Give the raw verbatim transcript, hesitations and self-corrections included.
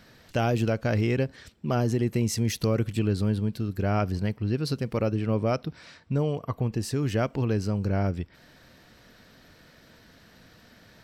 estágio da carreira, mas ele tem sim um histórico de lesões muito graves, né? Inclusive essa temporada de novato não aconteceu já por lesão grave.